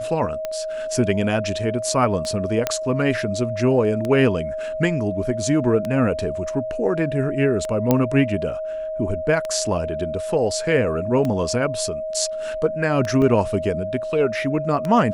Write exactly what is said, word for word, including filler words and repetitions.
Florence, sitting in agitated silence under the exclamations of joy and wailing, mingled with exuberant narrative which were poured into her ears by Monna Brigida, who had backslided into false hair in Romola's absence, but now drew it off again and declared she would not mind